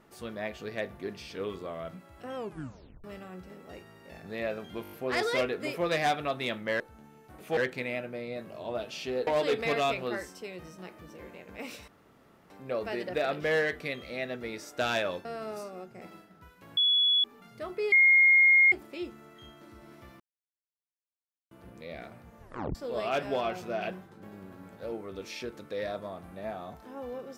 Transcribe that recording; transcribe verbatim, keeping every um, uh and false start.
Slim actually had good shows on. Oh, went on to like yeah. Yeah, before they I started, like the, before they have it on the American, American anime and all that shit. All they American put on was cartoons is not considered anime. No, the, the, the American anime style. Oh, okay. Don't be a thief. Yeah. So well, like, I'd watch um, that over the shit that they have on now. Oh, what was